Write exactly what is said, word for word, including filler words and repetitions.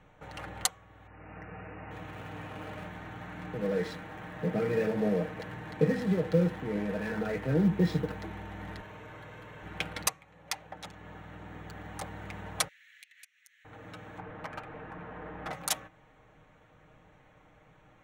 Release. If only there were more. If this is your first viewing of an anime film, this is the...